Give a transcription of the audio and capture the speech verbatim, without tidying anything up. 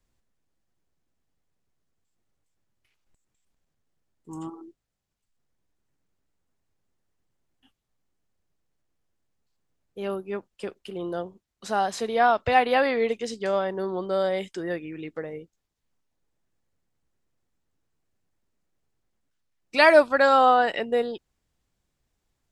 Ah, Digo, qué, qué, qué lindo. O sea, sería, pegaría vivir, qué sé yo, en un mundo de estudio Ghibli por ahí. Claro, pero en el,